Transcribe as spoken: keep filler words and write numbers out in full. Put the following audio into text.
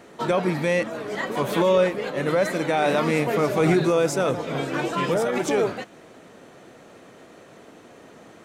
Dope event for Floyd and the rest of the guys. I mean, for, for Hublot itself. What's up with you?